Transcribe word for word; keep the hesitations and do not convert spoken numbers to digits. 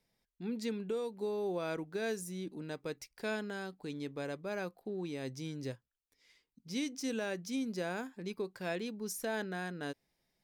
Mji mdogo wa Rugazi unapatikana kwenye barabara kuu ya Jinja. Jiji la Jinja liko karibu sana na